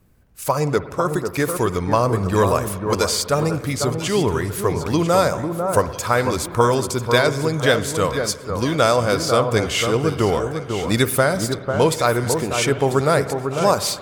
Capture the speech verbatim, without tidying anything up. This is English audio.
Find the perfect gift for the mom in your life with a stunning piece of jewelry from Blue Nile. From timeless pearls to dazzling gemstones, Blue Nile has something she'll adore. Need it fast? Most items can ship overnight. Plus,